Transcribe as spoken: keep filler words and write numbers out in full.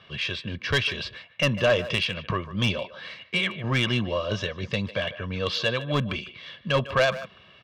delicious, nutritious, and dietitian-approved meal. It really was everything Factor Meals said it would be. No prep,